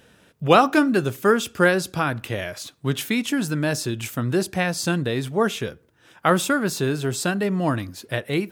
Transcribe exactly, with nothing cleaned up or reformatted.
Welcome to the First Pres podcast, which features the message from this past Sunday's worship. Our services are Sunday mornings at eight